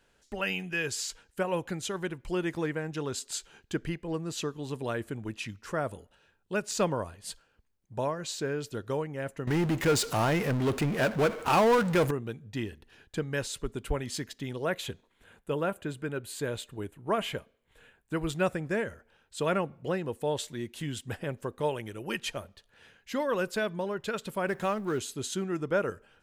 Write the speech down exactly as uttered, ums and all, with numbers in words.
Explain this, fellow conservative political evangelists, to people in the circles of life in which you travel. Let's summarize. Barr says they're going after me because I am looking at what our government did to mess with the twenty sixteen election. The left has been obsessed with Russia. There was nothing there, so I don't blame a falsely accused man for calling it a witch hunt. Sure, let's have Mueller testify to Congress. The sooner the better.